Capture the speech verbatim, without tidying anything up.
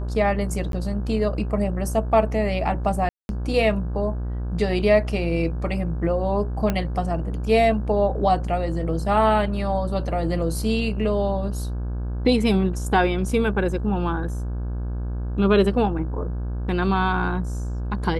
coloquial en cierto sentido. Y por ejemplo, esta parte de al pasar el tiempo, yo diría que, por ejemplo, con el pasar del tiempo o a través de los años o a través de los siglos. Sí, sí, está bien, sí, me parece como más, me parece como mejor, suena más académico.